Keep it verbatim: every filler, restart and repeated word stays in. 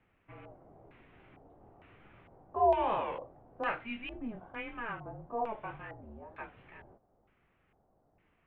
ก็หลักที่พี่มิวให้มามันก็ประมาณนี้ค่ะ